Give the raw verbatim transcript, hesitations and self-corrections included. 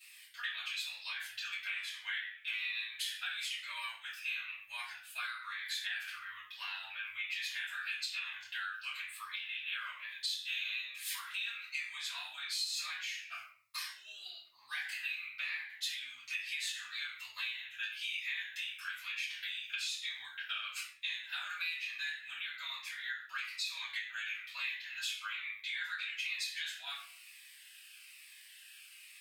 pretty much his whole life until he passed away. And I used to go out with him walking fire breaks after we would plow them, and we'd just have our heads down in the dirt looking for Indian arrowheads. And for him, it was always such a cool reckoning back to the history of the land that he had the privilege to be a steward of. And I would imagine that when you're going through your breaking soil, getting ready to plant in the spring, do you ever get a chance to just walk